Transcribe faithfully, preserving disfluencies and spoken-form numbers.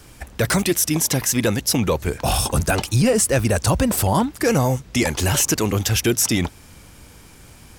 Der kommt jetzt dienstags wieder mit zum Doppel. Och, und dank ihr ist er wieder top in Form? Genau, die entlastet und unterstützt ihn.